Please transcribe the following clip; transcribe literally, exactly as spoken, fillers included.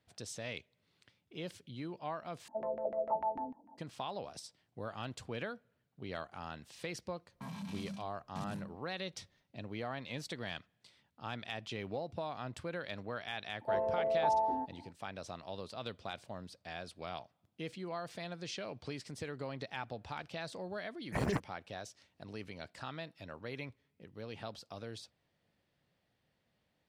to say. If you are a f- you can follow us. We're on Twitter. We are on Facebook. We are on Reddit. And we are on Instagram. I'm at Jay Wolpaw on Twitter, and we're at ACRAC Podcast, and you can find us on all those other platforms as well. If you are a fan of the show, please consider going to Apple Podcasts or wherever you get your podcasts and leaving a comment and a rating. It really helps others